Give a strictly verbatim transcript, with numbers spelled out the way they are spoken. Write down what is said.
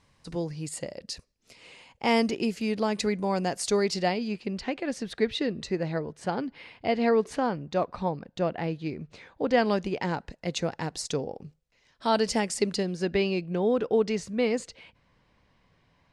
he said. And if you'd like to read more on that story today, you can take out a subscription to the Herald Sun at herald sun dot com dot a u or download the app at your app store. Heart attack symptoms are being ignored or dismissed